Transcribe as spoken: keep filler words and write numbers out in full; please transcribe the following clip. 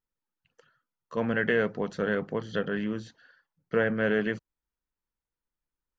Community airports are airports that are used primarily for